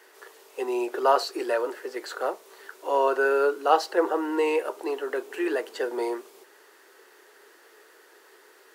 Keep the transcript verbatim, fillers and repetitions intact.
यानी class eleven physics का। और लास्ट टाइम हमने अपने इंट्रोडक्टरी लेक्चर में